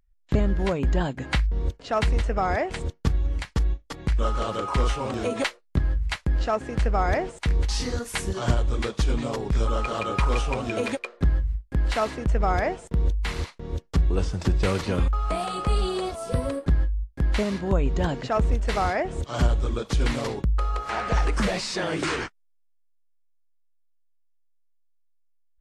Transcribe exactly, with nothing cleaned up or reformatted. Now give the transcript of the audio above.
Fanboy Doug. Chelsea Tavares. I got a crush on you. Chelsea Tavares. Chelsea. I had to let you know that I got a crush on you. Chelsea Tavares. Listen to JoJo. Baby, it's you. Fanboy Doug. Chelsea Tavares. I had to let you know I got a crush on you.